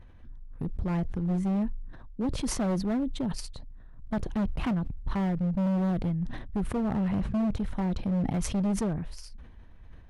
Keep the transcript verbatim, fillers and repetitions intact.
replied the vizier. "What you say is very just, but I cannot pardon Noureddin before I have mortified him as he deserves."